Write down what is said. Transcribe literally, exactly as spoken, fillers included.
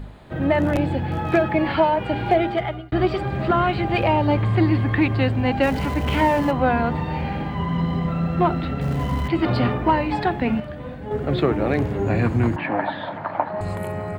Memories, a broken heart, a fairy tale ending. So they just fly through the air like silly little creatures and they don't have a care in the world. What? What is it, Jack? Why are you stopping? I'm sorry, darling. I have no choice.